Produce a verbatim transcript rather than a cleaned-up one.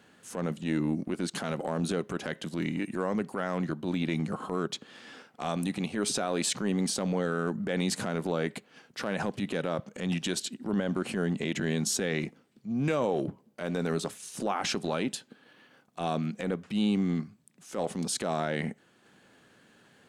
front of you with his kind of arms out protectively. You're on the ground, you're bleeding, you're hurt. Um, you can hear Sally screaming somewhere. Benny's kind of like trying to help you get up, and you just remember hearing Adrian say, "No!" And then there was a flash of light, um, and a beam fell from the sky.